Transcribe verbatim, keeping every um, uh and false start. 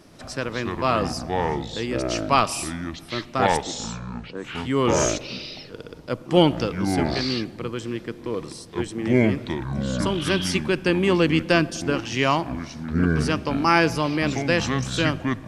que servem de base a este espaço fantástico que hoje aponta o seu caminho para dois mil e catorze a dois mil e vinte. São duzentos e cinquenta mil habitantes da região, representam mais ou menos dez por cento